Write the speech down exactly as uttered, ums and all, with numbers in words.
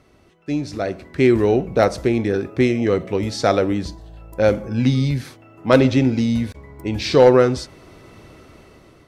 things like payroll, that's paying their, paying your employees' salaries, um, leave, managing leave, insurance.